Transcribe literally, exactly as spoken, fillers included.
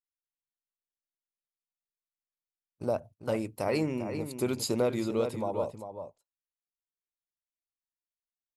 لا، طيب تعالي طيب تعالي نفترض نفترض سيناريو دلوقتي سيناريو مع دلوقتي بعض. مع بعض.